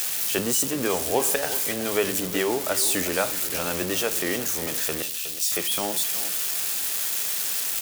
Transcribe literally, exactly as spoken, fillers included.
J'ai décidé de refaire une nouvelle vidéo à ce sujet-là. J'en avais déjà fait une, je vous mettrai le lien dans la description.